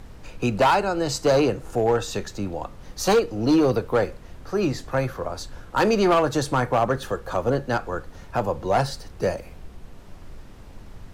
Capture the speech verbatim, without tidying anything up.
He died on this day in four sixty-one. Saint Leo the Great, please pray for us. I'm meteorologist Mike Roberts for Covenant Network. Have a blessed day.